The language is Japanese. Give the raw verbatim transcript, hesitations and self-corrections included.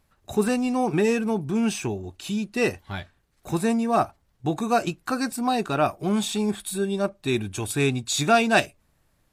小銭のメールの文章を聞いて、はい、小銭は僕がいっかげつまえから音信不通になっている女性に違いない